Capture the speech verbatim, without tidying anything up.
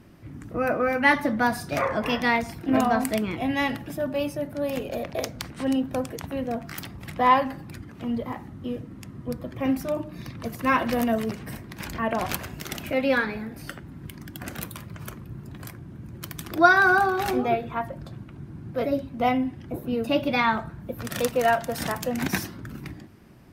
We're, we're about to bust it. Okay, guys? We're no. busting it. And then, so basically, it, it, when you poke it through the bag and you, with the pencil, it's not going to leak at all. Show the audience. Whoa! And there you have it. But they, then, if you take it out, if you take it out, this happens.